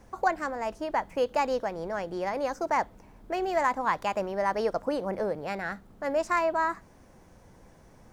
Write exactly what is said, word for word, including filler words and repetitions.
ก็ควรทำอะไรที่แบบทวีตแกดีกว่านี้หน่อยดีแล้วเนี้ยคือแบบไม่มีเวลาโทรหาแกแต่มีเวลาไปอยู่กับผู้หญิงคนอื่นเนี่ยนะมันไม่ใช่ปะ